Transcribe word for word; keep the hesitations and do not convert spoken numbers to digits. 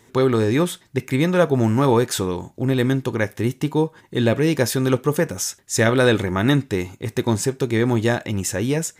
pueblo de Dios, describiéndola como un nuevo éxodo, un elemento característico en la predicación de los profetas. Se habla del remanente, este concepto que vemos ya en Isaías